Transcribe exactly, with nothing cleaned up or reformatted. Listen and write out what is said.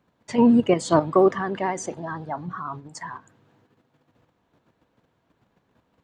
青衣嘅上高灘街食晏飲下午茶